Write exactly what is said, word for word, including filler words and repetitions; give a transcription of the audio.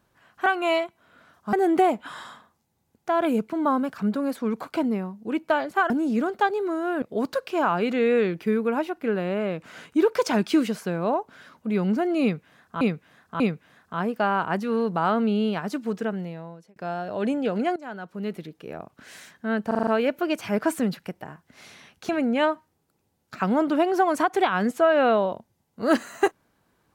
사랑해 하는데 딸의 예쁜 마음에 감동해서 울컥했네요. 우리 딸 사랑. 아니 이런 따님을 어떻게 아이를 교육을 하셨길래 이렇게 잘 키우셨어요? 우리 영선님 아님 아님 아이가 아주 마음이 아주 보드랍네요. 제가 어린이 영양제 하나 보내드릴게요. 어, 더 예쁘게 잘 컸으면 좋겠다. 킴은요? 강원도 횡성은 사투리 안 써요.